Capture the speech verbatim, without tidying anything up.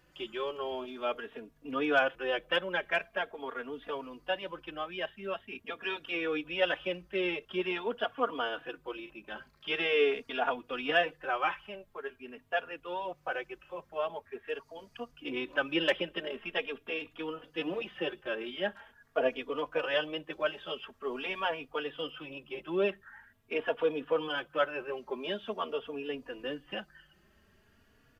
que yo no iba a present- no iba a redactar una carta como renuncia voluntaria porque no había sido así. Yo creo que hoy día la gente quiere otra forma de hacer política, quiere que las autoridades trabajen por el bienestar de todos para que todos podamos crecer juntos, que también la gente necesita que usted, que uno esté muy cerca de ella para que conozca realmente cuáles son sus problemas y cuáles son sus inquietudes. Esa fue mi forma de actuar desde un comienzo cuando asumí la intendencia.